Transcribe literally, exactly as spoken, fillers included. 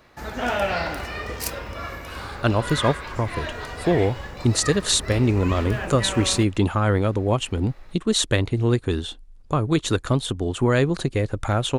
An office of profit, for, instead of spending the money thus received in hiring other watchmen, it was spent in liquors, by which the constables were able to get a parcel